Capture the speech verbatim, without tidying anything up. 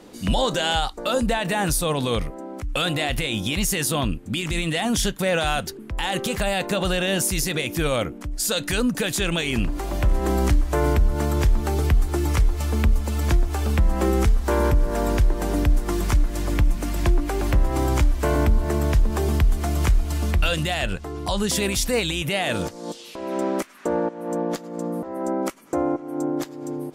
Moda Önder'den sorulur. Önder'de yeni sezon birbirinden şık ve rahat erkek ayakkabıları sizi bekliyor. Sakın kaçırmayın. Önder, alışverişte lider.